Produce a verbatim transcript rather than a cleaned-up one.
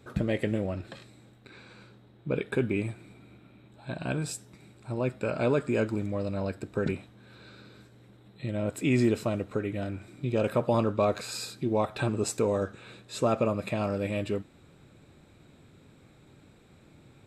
to make a new one. But it could be. I, I just I like the I like the ugly more than I like the pretty. You know, it's easy to find a pretty gun. You got a couple hundred bucks, you walk down to the store, slap it on the counter, they hand you a